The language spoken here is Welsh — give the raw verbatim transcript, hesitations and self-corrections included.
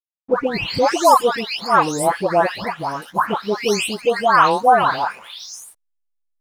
Gobeithio bod wedi cael ar gyfer y cyfan y chyflogaethu gyflawn o'r